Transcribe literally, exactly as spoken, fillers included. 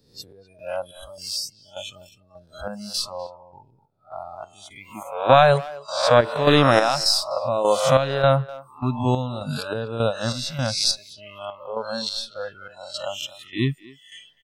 it's really rare and so uh, I'll just be here for a while. So I call him, I ask about Australia, football, and the level and everything. I said, you know, it's very, very nice country to live.